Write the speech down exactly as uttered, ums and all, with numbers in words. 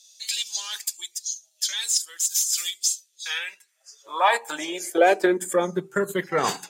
marked with transverse strips and lightly flattened from the perfect round.